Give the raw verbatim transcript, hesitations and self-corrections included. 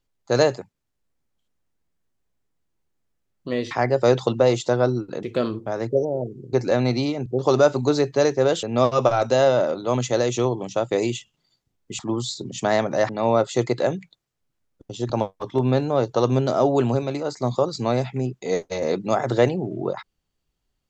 ثلاثة. ماشي. حاجة فيدخل بقى يشتغل. تكمل. بعد كده جت الأمن دي انت تدخل بقى في الجزء التالت يا باشا، ان هو بعدها اللي هو مش هيلاقي شغل ومش عارف يعيش، مش فلوس، مش معاه يعمل اي حاجة، ان هو في شركة أمن. الشركة مطلوب منه، هيطلب منه أول مهمة ليه أصلا خالص إن هو يحمي آه، ابن واحد غني